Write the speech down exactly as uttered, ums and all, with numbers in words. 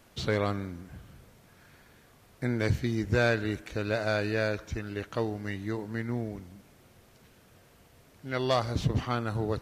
مبصرا إن في ذلك لآيات لقوم يؤمنون. إن الله سبحانه